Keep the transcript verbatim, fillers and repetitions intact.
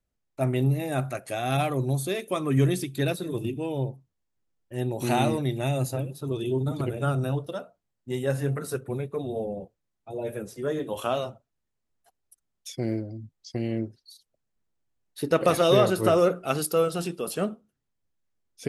también eh, atacar o no sé, cuando yo ni siquiera se lo digo enojado Mm, ni nada, ¿sabes? Se lo digo de una manera neutra y ella siempre se pone como a la defensiva y enojada. sí, sí, ¿Sí te ha es pasado? ¿Has que pues estado, has estado en esa situación?